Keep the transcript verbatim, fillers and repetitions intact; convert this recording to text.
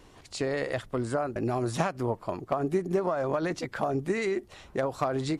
چې خپل ځان نامزد وکم. کاندید نه وای، ولی چې کاندید یو خارجي